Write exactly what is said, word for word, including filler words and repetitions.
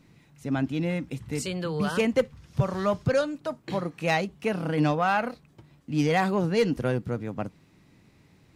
se mantiene este, Sin duda. vigente por lo pronto porque hay que renovar liderazgos dentro del propio partido.